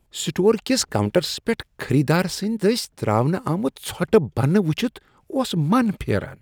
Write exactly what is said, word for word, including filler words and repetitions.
Store کس کاونٹرس پیٹھ خریدار سٕنٛدۍ دٔسۍ تراونہٕ آمُت ژھۄٹہٕ بنہٕ وچھِتھ اوس من پھیران۔